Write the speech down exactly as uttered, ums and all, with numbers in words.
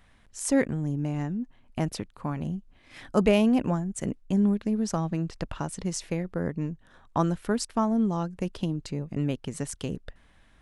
"Certainly, ma'am," answered Corney, obeying at once and inwardly resolving to deposit his fair burden on the first fallen log they came to and make his escape.